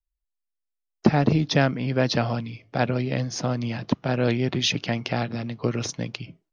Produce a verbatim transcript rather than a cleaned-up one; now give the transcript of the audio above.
طرحی جمعی و جهانی برای انسانیت، برای ریشه‌کن کردن گرسنگی